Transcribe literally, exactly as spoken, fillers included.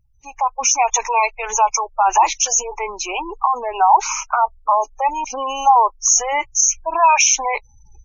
I kapuśniaczek najpierw zaczął padać przez jeden dzień, on now, a potem w nocy straszny